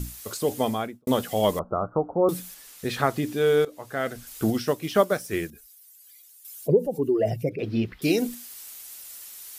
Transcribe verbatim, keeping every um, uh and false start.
szokva már itt a nagy hallgatásokhoz, és hát itt ö, akár túl sok is a beszéd. A lopakodó lelkek egyébként